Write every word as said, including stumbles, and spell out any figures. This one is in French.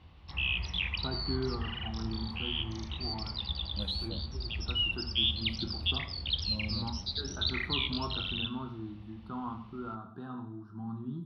Pas que euh, pour envoyer des messages pour. Euh, ouais, c'est ça. Je sais pas si toi tu l'utilises que pour ça. Non, non. À chaque fois que moi personnellement j'ai du temps un peu à perdre ou je m'ennuie,